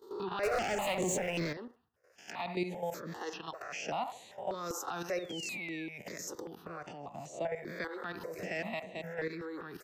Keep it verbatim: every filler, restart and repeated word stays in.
like as I was saying, I moved on from Persian to Russia, was I was able to get support from my partner. So very grateful for him, and really, really grateful